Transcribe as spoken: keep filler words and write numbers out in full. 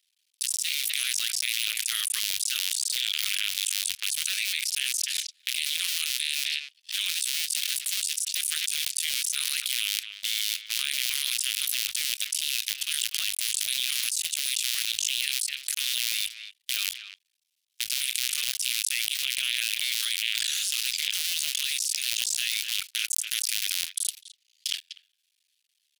to save guys like Sammy Alcantara from themselves, you know, I'm going to have those rules in place, which I think makes sense. Again, you don't want to ban man, you don't want this rule team. Of course, it's different too, too. It's not like, you know, the Miami Marlins have nothing to do with the team that the players are playing for, so then you don't want a situation where the G M's calling the, you know, the Dominican Republic team and saying, get my guy out of the game right now. So they get the rules in place and just say, look, that's, that's going to be the rules.